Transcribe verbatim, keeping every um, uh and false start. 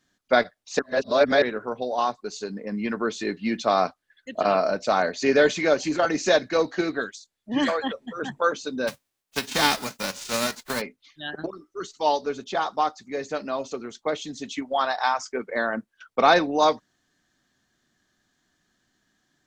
In fact, Sarah made her whole office in, in University of Utah uh, attire. See, there she goes. She's already said, "Go Cougars." She's always the first person to, to chat with us, so that's great. Yeah. First of all, there's a chat box if you guys don't know, so there's questions that you want to ask of Erin. But I love